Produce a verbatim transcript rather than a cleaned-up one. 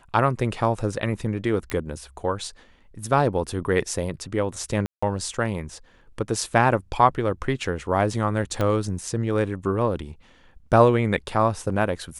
I don't think health has anything to do with goodness, of course. It's valuable to a great saint to be able to stand enormous strains, but this fad of popular preachers rising on their toes in simulated virility, bellowing that calisthenics would